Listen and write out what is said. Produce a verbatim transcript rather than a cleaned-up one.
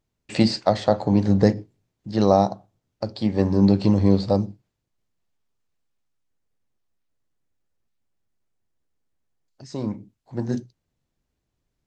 difícil achar comida de, de lá aqui, vendendo aqui no Rio, sabe? Assim, comida.